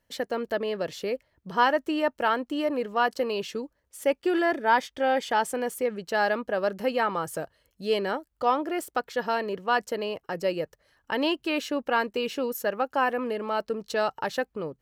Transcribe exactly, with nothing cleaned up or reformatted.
शतं तमे वर्षे भारतीयप्रान्तीयनिर्वाचनेषु सेक्युलर् राष्ट्र शासनस्य विचारं प्रवर्धयामास, येन काङ्ग्रेस् पक्षः निर्वाचने अजयत्, अनेकेषु प्रान्तेषु सर्वकारं निर्मातुं च अशक्नोत्।